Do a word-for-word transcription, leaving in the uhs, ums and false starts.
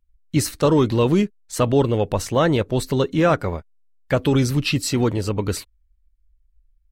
из второй главы соборного послания апостола Иакова, который звучит сегодня за богословием.